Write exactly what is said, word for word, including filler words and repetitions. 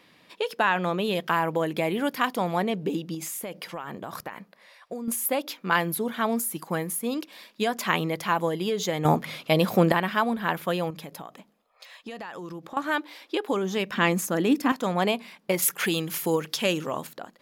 یک برنامه غربالگری رو تحت عنوان بیبی سک رو انداختن. اون سک منظور همون سیکونسینگ یا تعیین توالی ژنوم، یعنی خوندن همون حرفای اون کتابه. یا در اروپا هم یه پروژه پنج ساله‌ای تحت عنوان اسکرین فور کی راه افتاد